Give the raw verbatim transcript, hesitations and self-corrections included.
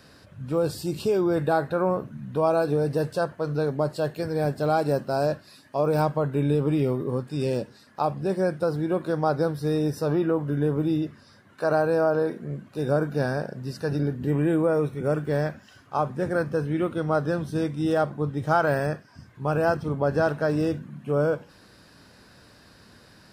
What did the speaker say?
जो सीखे हुए डॉक्टरों द्वारा जो है जच्चा बच्चा केंद्र यहाँ चलाया जाता है और यहाँ पर डिलीवरी हो, होती है। आप देख रहे हैं तस्वीरों के माध्यम से सभी लोग डिलीवरी कराने वाले के घर के हैं, जिसका डिलीवरी हुआ है उसके घर के हैं। आप देख रहे हैं तस्वीरों के माध्यम से कि ये आपको दिखा रहे हैं मरियातपुर बाज़ार का ये जो है